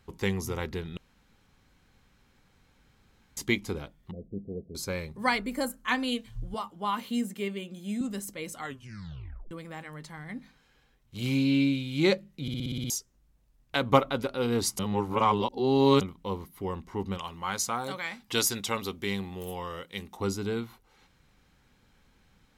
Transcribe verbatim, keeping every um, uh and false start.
things that I didn't know. Speak to that. More people what you're saying. Right, because, I mean, wh- while he's giving you the space, are you doing that in return? Yeah, yes. Uh, but uh, there's more for improvement on my side. Okay. Just in terms of being more inquisitive.